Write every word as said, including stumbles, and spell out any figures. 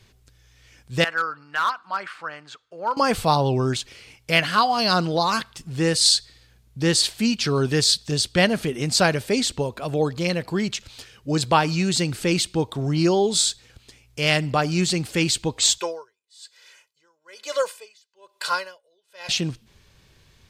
that are not my friends or my followers, and how I unlocked this this feature or this this benefit inside of Facebook of organic reach was by using Facebook Reels and by using Facebook Stories. Your regular Facebook kind of old-fashioned